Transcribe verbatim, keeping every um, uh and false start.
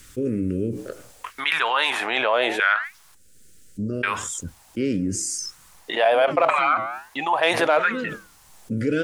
Ô, louco. Milhões, milhões já. Nossa, eu. Que isso. E aí vai pra lá. E não rende nada aqui. Grana